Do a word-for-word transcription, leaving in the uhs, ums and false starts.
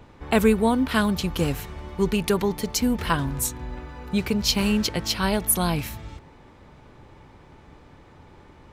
Every one pound you give will be doubled to two pounds. You can change a child's life.